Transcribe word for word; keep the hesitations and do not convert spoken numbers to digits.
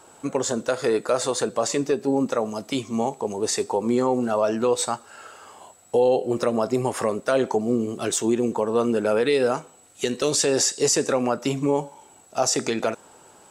Un porcentaje de casos el paciente tuvo un traumatismo, como que se comió una baldosa, o un traumatismo frontal común al subir un cordón de la vereda, y entonces ese traumatismo hace que el